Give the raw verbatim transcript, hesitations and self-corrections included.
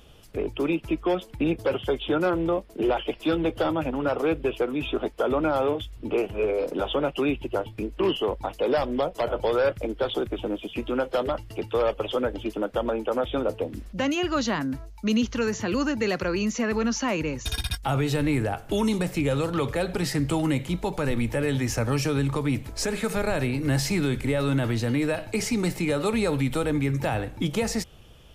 eh, turísticos y perfeccionando la gestión de camas en una red de servicios escalonados desde las zonas turísticas, incluso hasta el AMBA, para poder, en caso de que se necesite una cama, que toda persona que necesite una cama de internación la tenga. Daniel Goyán, ministro de Salud de la provincia de Buenos Aires. Avellaneda, un investigador local presentó un equipo para evitar el desarrollo del COVID. Sergio Ferrari, nacido y criado en Avellaneda, es investigador y auditor ambiental y que hace